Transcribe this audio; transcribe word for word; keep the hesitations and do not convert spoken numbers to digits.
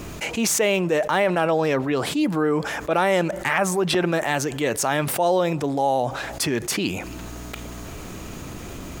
He's saying that I am not only a real Hebrew, but I am as legitimate as it gets. I am following the law to a T.